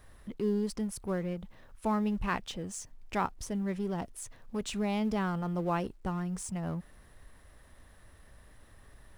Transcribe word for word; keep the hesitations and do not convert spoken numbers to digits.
oozed and squirted, forming patches, drops and rivulets, which ran down on the white thawing snow.